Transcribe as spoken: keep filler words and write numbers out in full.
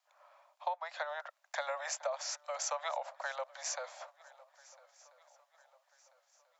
How many calories does a serving of Kueh Lapis have?